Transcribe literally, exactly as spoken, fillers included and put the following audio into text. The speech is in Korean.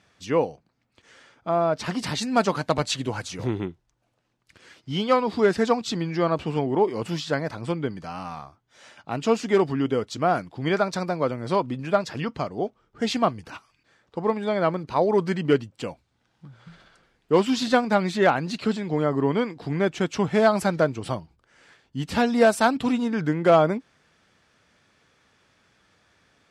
아, 자기 자신마저 갖다 바치기도 하지요. 이 년 후에 새정치민주연합 소속으로 여수시장에 당선됩니다. 안철수계로 분류되었지만 국민의당 창당 과정에서 민주당 잔류파로 회심합니다. 더불어민주당에 남은 바오로들이 몇 있죠. 여수시장 당시에 안 지켜진 공약으로는 국내 최초 해양산단 조성, 이탈리아 산토리니를 능가하는